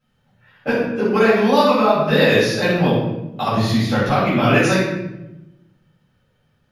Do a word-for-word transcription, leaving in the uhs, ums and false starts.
Uh, th what I love about this and well, obviously start talking about it, it's like